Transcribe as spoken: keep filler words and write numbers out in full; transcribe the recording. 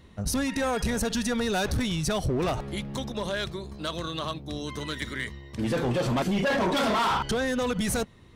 所以第二天才直接没来退隐江湖了。一刻も早くナゴロの犯行を止めてくれ。你在狗叫什么？你在狗叫什么？转眼到了比赛。